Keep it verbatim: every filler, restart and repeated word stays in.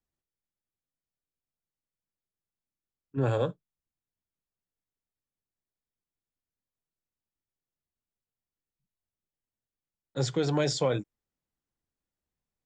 Aham. As coisas mais sólidas.